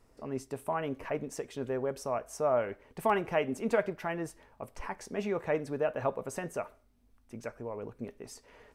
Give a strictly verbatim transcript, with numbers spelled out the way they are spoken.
on this defining cadence section of their website. So, defining cadence, interactive trainers of tax measure your cadence without the help of a sensor. That's exactly why we're looking at this.